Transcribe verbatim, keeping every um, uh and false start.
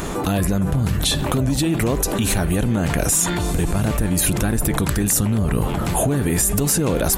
Island Punch con D J Rod y Javier Macas. Prepárate a disfrutar este cóctel sonoro. Jueves, doce horas